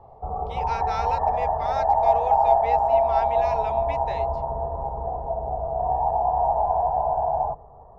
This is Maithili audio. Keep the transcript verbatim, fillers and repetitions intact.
कि अदालत में पाँच करोड़ से बेसी मामला लंबित अछि।